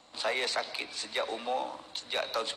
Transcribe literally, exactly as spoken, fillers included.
Saya sakit sejak umur, sejak tahun